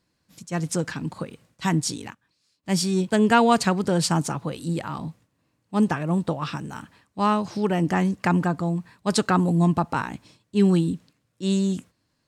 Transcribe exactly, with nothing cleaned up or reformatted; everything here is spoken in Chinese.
在家里做工课赚钱啦。但是等到我差不多三十岁以后，阮大家拢大汉啦，我忽然间感觉讲，我足感恩阮爸爸，因为伊